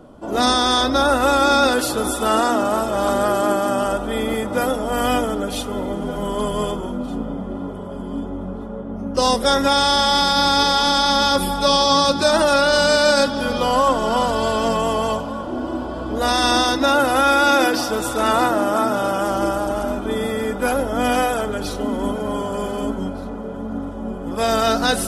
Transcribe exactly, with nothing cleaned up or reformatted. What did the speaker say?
داغن افتاده دلا لعنش سریده لشو و از